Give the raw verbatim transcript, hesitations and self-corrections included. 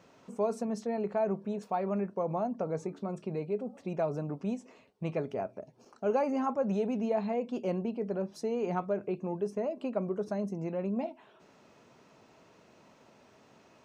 First semester में लिखा है rupees five hundred per month, तो अगर सिक्स मंथ्स की देखें तो थ्री थाउजेंड रुपीज़ निकल के आता है। और गाइज यहाँ पर ये भी दिया है कि एनबी की तरफ से यहाँ पर एक नोटिस है कि कंप्यूटर साइंस इंजीनियरिंग में